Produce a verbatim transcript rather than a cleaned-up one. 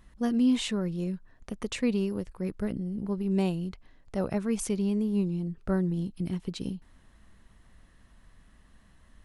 Let me assure you that the treaty with Great Britain will be made, though every city in the Union burn me in effigy.